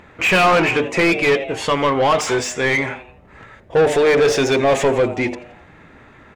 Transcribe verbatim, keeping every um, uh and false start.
Challenge to take it if someone wants this thing. Hopefully this is enough of a detail.